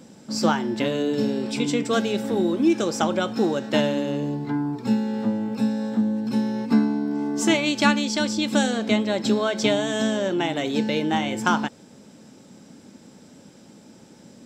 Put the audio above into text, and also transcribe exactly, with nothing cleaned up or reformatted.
算着去吃桌的妇女都扫着不得，谁家的小媳妇踮着脚尖买了一杯奶茶。